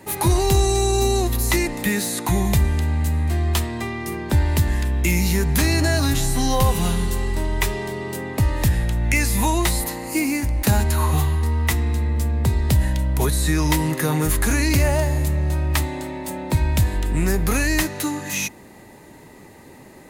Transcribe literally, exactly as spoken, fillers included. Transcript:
в купці піску, і єдине лиш слово із вуст її татко поцілунками вкриє небриту